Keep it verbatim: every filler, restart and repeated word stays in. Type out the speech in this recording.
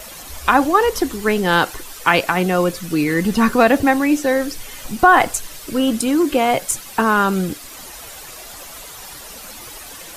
I wanted to bring up, I, I know it's weird to talk about if memory serves, but we do get, um,